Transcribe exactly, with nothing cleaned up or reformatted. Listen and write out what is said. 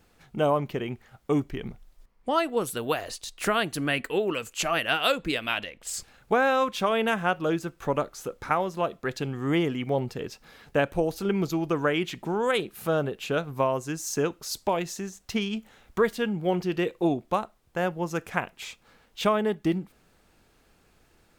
No, I'm kidding. Opium. Why was the West trying to make all of China opium addicts? Well, China had loads of products that powers like Britain really wanted. Their porcelain was all the rage, great furniture, vases, silks, spices, tea. Britain wanted it all, but there was a catch. China didn't